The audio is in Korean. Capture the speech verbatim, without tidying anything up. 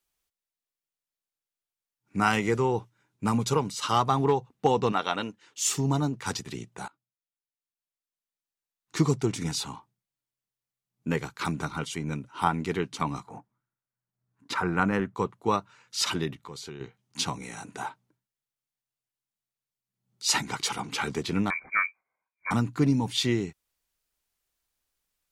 나에게도 나무처럼 사방으로 뻗어나가는 수많은 가지들이 있다. 그것들 중에서 내가 감당할 수 있는 한계를 정하고 잘라낼 것과 살릴 것을 정해야 한다. 생각처럼 잘 되지는 않고 나는 끊임없이